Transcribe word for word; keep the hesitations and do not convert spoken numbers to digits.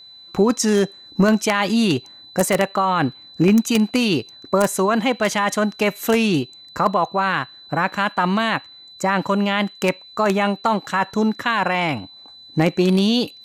ผู้จือเมืองจาอี้เกษตรกรลินจินตี้เปิดสวนให้ประชาชนเก็บฟรีเขาบอกว่าราคาต่ำมากจ้างคนงานเก็บก็ยังต้องขาดทุนค่าแรงในปีนี้